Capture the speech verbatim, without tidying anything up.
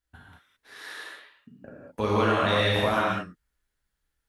Pues bueno, eh, Juan,